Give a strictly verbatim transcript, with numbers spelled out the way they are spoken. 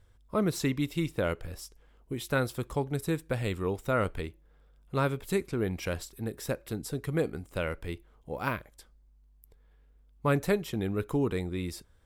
I'm a C B T therapist, which stands for Cognitive Behavioural Therapy, and I have a particular interest in acceptance and commitment therapy, or ACT. My intention in recording these